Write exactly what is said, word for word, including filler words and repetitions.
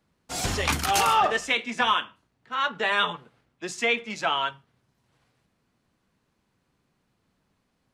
Oh, the safety's on. Calm down. The safety's on.